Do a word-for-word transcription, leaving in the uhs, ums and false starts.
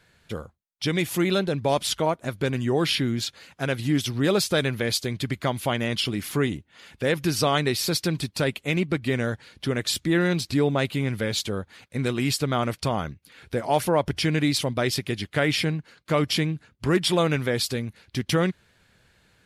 Jimmy Freeland and Bob Scott have been in your shoes and have used real estate investing to become financially free. They have designed a system to take any beginner to an experienced deal-making investor in the least amount of time. They offer opportunities from basic education, coaching, bridge loan investing to turn